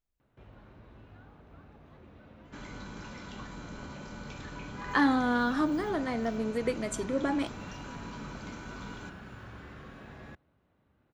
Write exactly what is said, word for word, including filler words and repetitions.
À, hông nhá, lần này là mình dự định là chỉ đưa ba mẹ.